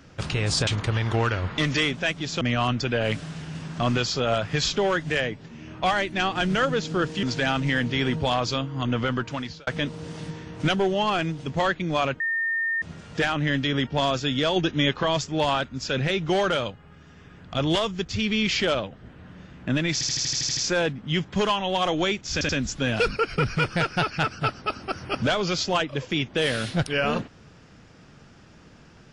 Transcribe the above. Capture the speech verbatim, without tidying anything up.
K S H and come in, Gordo. Indeed. Thank you so much for on today on this uh, historic day. All right, now I'm nervous for a few things down here in Dealey Plaza on November twenty-second. Number one, the parking lot of down here in Dealey Plaza yelled at me across the lot and said, "Hey, Gordo, I love the T V show." And then he said, "You've put on a lot of weight since then." That was a slight defeat there. Yeah.